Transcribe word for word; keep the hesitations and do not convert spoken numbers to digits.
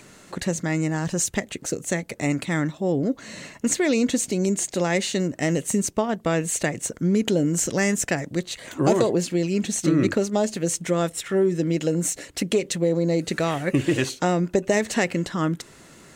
Tasmanian artists Patrick Sutzak and Karen Hall. It's a really interesting installation, and it's inspired by the state's Midlands landscape, which right. I thought was really interesting mm. because most of us drive through the Midlands to get to where we need to go. Yes. Um, but they've taken time to